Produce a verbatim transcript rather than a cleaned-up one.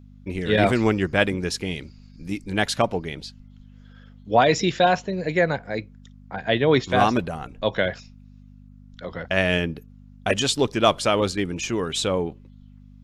here, yeah. even when you're betting this game, the, the next couple games. Why is he fasting again? I I, I know he's fasting. Ramadan. Okay. Okay. And I just looked it up because I wasn't even sure. So